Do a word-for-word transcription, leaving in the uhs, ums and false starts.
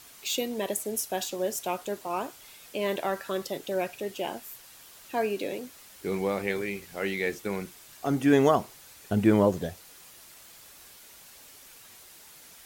Action Medicine Specialist, Doctor Bott, and our Content Director, Jeff. How are you doing? Doing well, Haley. How are you guys doing? I'm doing well. I'm doing well today.